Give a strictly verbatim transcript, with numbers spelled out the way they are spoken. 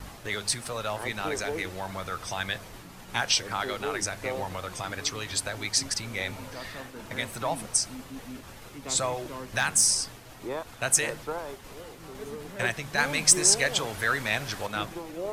They go to Philadelphia, not exactly a warm weather climate. At Chicago, not exactly a warm weather climate. It's really just that Week sixteen game against the Dolphins. So that's that's it. And I think that makes this schedule very manageable. Now,